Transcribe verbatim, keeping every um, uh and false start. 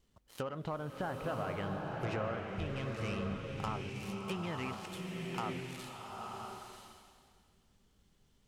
Så de tar den säkra vägen och gör ingenting alls. Ingen risk alls.